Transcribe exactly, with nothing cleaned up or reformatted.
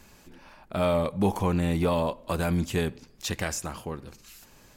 بکنه یا آدمی که شکست نخورده.